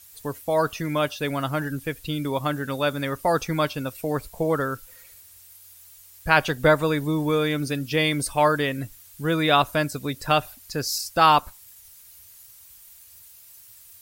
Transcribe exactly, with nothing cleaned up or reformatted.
were far too much. They went one fifteen to one eleven. They were far too much in the fourth quarter. Patrick Beverley, Lou Williams, and James Harden really offensively tough to stop.